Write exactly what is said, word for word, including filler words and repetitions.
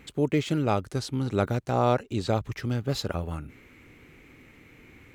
Transportation لاگتس منٛز لگاتار اضافہٕ چھ مےٚ ویسراوان۔